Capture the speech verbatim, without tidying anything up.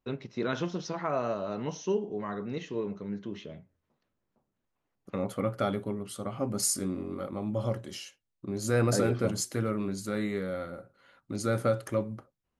كلام كتير، انا شفت بصراحه نصه وما عجبنيش وما كملتوش يعني. انا اتفرجت عليه كله بصراحة، بس م- ما انبهرتش، مش زي مثلا ايوه فاهم. انترستيلر، مش زي مش زي فات كلاب.